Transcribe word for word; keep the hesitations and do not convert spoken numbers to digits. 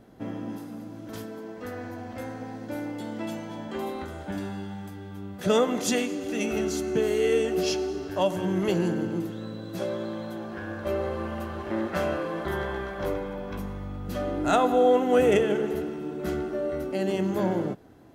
Come take this badge off of me. I won't wear it anymore.